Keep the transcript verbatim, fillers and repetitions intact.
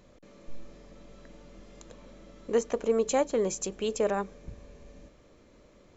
достопримечательности питера